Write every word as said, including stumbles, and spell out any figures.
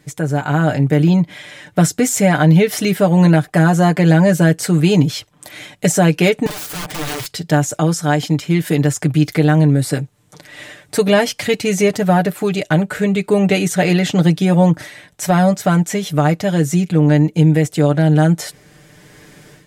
Minister Saar in Berlin, was bisher an Hilfslieferungen nach Gaza gelange, sei zu wenig. Es sei geltendes Völkerrecht, dass ausreichend Hilfe in das Gebiet gelangen müsse. Zugleich kritisierte Wadefuhl die Ankündigung der israelischen Regierung, zweiundzwanzig weitere Siedlungen im Westjordanland